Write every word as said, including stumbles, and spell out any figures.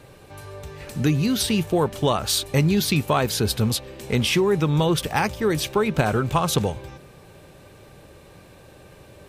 The U C four Plus and U C five systems ensure the most accurate spray pattern possible.